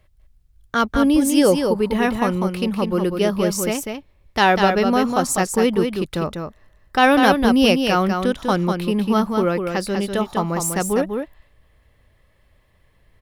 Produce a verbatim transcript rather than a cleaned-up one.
আপুনি যি অসুবিধাৰ সন্মুখীন হ'বলগীয়া হৈছে তাৰ বাবে মই সঁচাকৈয়ে দুঃখিত, কাৰণ আপুনি একাউণ্টটোত সন্মুখীন হোৱা সুৰক্ষাজনিত সমস্যাবোৰ